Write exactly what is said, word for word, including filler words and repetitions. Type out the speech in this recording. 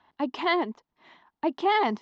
I can't. I can't.